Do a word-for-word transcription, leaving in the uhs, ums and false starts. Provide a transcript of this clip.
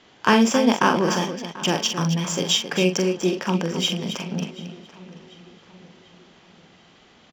I understand that artworks are judged on message, creativity, composition, and technique.